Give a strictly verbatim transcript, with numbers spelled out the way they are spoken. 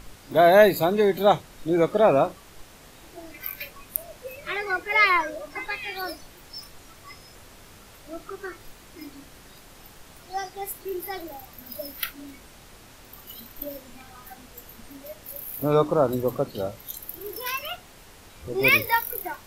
సంజయ్ ఇటురా, నీది ఒక్కరాదా? నీది ఒక్కరా, నీది ఒక్కచ్చురా.